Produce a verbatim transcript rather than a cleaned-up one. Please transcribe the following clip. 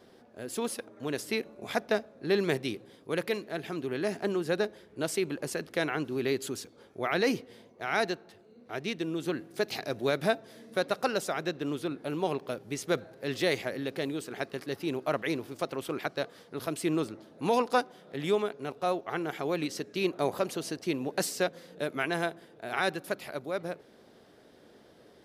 سوسة منستير وحتى للمهدية، ولكن الحمد لله أنه زاد نصيب الأسد كان عند ولاية سوسة، وعليه إعادة عديد النزل فتح أبوابها، فتقلص عدد النزل المغلقة بسبب الجائحة اللي كان يوصل حتى ثلاثين وأربعين وفي فترة وصل حتى الخمسين نزل مغلقة. اليوم نلقاو عندنا حوالي ستين أو خمسة وستين مؤسسة معناها عادت فتح أبوابها.